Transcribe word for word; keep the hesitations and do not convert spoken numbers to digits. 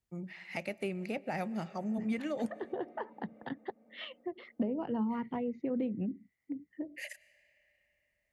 Ừm, hai cái tim ghép lại hông hả hông hông dính luôn. Đấy gọi là hoa tay siêu đỉnh.